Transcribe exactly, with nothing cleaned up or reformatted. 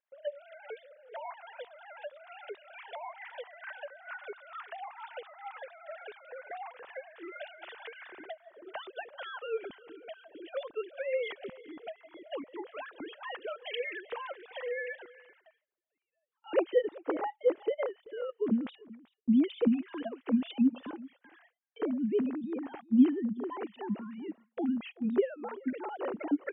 Wir sind live dabei und wir machen gerade ganz